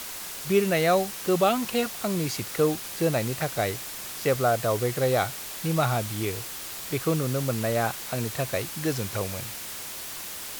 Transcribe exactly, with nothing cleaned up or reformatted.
बिरनायाव गोबां खेब आंनि सीटखौ जोनायनि थाखाय जेब्ला दावबायग्राया निमाहा बियो, बेखौ नुनो मोननाया आंनि थाखाय गोजोनथावमोन।